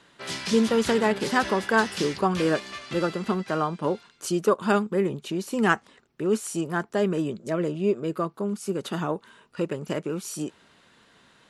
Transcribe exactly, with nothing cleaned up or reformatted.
面對世界其他國家調降利率，美國總統特朗普持續向美聯儲施壓，表示壓低美元有利於美國公司嘅出口。佢並且表示，